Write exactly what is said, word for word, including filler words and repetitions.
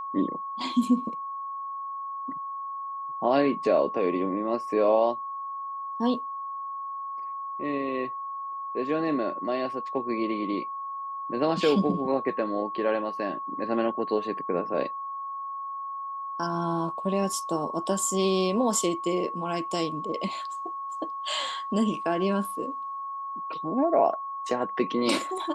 いいよ。はい、じゃあお便り読みますよ。はい。えー、ラジオネーム、毎朝遅刻ギリギリ。目覚ましをごこかけても起きられません。目覚めのことを教えてください。ああ、これはちょっと私も教えてもらいたいんで。何かあります？カメラチャー的に